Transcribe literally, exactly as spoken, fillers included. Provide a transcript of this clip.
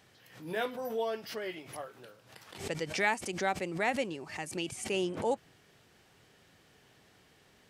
Number one trading partner. But the drastic drop in revenue has made staying open